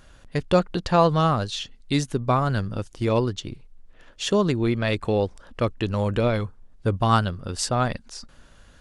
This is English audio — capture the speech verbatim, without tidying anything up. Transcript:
If Doctor Talmage is the Barnum of theology, surely we may call Doctor Nordau the Barnum of science.